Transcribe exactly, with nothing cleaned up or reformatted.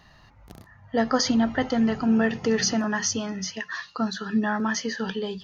La cocina pretende convertirse en una ciencia, con sus normas y sus leyes.